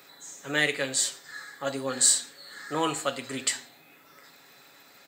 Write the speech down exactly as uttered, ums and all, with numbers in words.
Americans are the ones known for the grit.